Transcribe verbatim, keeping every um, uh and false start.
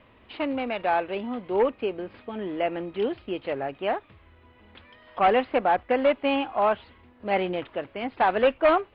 में मैं डाल रही हूँ दो टेबलस्पून लेमन जूस, ये चला गया। कॉलर से बात कर लेते हैं और मैरिनेट करते हैं। अस्सलाम वालेकुम।